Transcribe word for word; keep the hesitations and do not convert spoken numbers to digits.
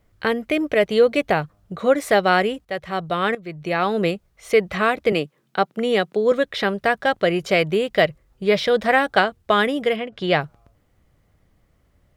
अंतिम प्रतियोगिता, घुड़सवारी तथा बाण विद्याओं में, सिद्धार्थ ने, अपनी अपूर्व क्षमता का परिचय देकर, यशोधरा का पाणिग्रहण किया